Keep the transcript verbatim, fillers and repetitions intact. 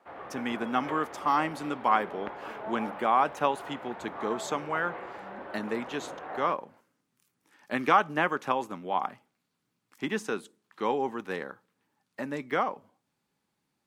to me the number of times in the Bible when God tells people to go somewhere and they just go. And God never tells them why. He just says, go over there. And they go.